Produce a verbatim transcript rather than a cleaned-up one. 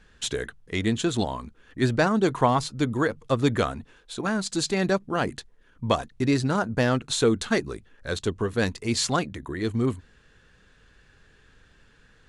stick, eight inches long, is bound across the grip of the gun so as to stand upright, but it is not bound so tightly as to prevent a slight degree of movement.